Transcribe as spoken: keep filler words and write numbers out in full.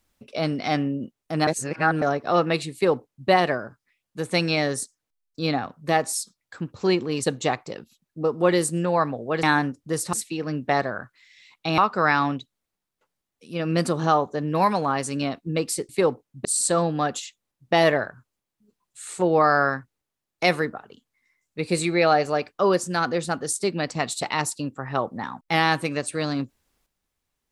and, and, and I said, I'm like, oh, it makes you feel better. The thing is, you know, that's completely subjective, but what is normal? What is, and this is feeling better, and talk around, you know, mental health and normalizing it makes it feel so much better for everybody, because you realize like, oh, it's not, there's not the stigma attached to asking for help now. And I think that's really important.